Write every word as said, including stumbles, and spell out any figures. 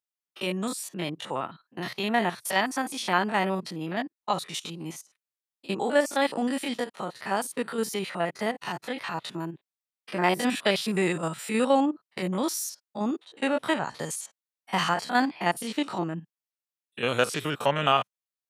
Genussmentor, nachdem er nach zweiundzwanzig Jahren bei einem Unternehmen ausgestiegen ist. Im Oberösterreich Ungefiltert Podcast begrüße ich heute Patrick Hartmann. Gemeinsam sprechen wir über Führung, Genuss und über Privates. Herr Hartmann, herzlich willkommen. Ja, herzlich willkommen auch.